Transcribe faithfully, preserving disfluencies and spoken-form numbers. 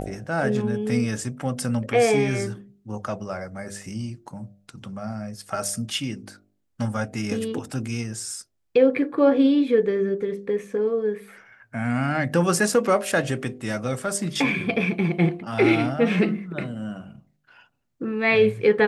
Verdade, né? Tem Não, esse ponto, você não é, precisa. O vocabulário é mais rico, tudo mais, faz sentido. Não vai ter erro de e português. eu que corrijo das outras pessoas. Ah, então você é seu próprio chat G P T, agora faz sentido. Ah, Mas é. eu